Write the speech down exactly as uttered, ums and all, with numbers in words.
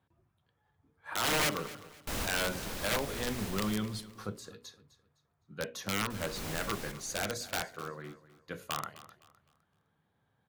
However, as L N Williams puts it, the term has never been satisfactorily defined.